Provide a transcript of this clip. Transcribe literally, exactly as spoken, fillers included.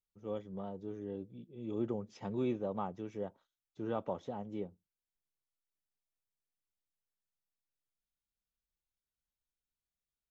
说什么就是有一种潜规则嘛，就是就是要保持安静。